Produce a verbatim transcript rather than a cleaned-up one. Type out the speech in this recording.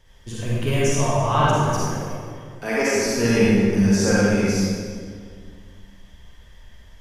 Just against all odds at this point. I guess it's fitting in the seventies